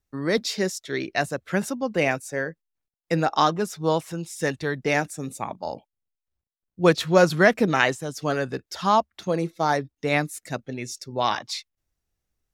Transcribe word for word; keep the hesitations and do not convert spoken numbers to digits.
rich history as a principal dancer in the August Wilson Center Dance Ensemble, which was recognized as one of the top twenty-five dance companies to watch.